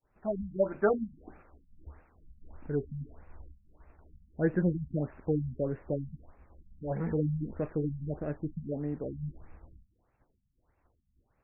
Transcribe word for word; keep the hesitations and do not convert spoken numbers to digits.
Have it done? I just think it's nice spoiled by this thing. Like, that's all, that's what I think about me, but